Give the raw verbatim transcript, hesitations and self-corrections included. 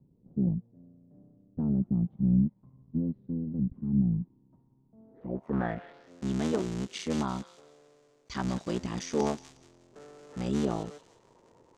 过。到了早晨，耶稣问他们：孩子们，你们有鱼吃吗？他们回答说：没有。